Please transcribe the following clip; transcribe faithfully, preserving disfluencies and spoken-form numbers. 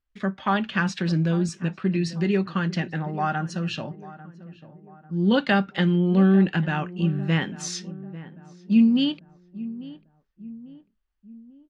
for podcasters and those that produce video content and a lot on social. Look up and learn about events. You need